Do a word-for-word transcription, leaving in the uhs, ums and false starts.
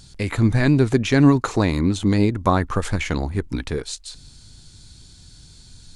A compend of the general claims made by professional hypnotists.